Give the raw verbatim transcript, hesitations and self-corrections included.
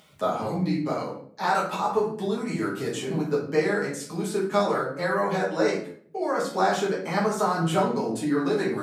The Home Depot. Add a pop of blue to your kitchen with the Behr exclusive color Arrowhead Lake, or a splash of Amazon Jungle to your living room.